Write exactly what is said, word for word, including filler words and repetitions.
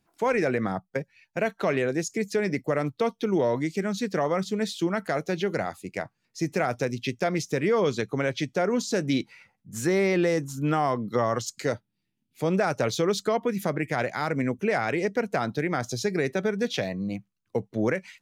Fuori dalle mappe raccoglie la descrizione di quarantotto luoghi che non si trovano su nessuna carta geografica. Si tratta di città misteriose come la città russa di Zeleznogorsk, fondata al solo scopo di fabbricare armi nucleari e pertanto rimasta segreta per decenni. Oppure